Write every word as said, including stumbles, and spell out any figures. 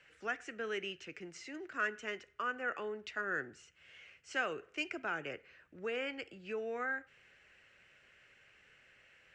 flexibility to consume content on their own terms. So think about it. When you're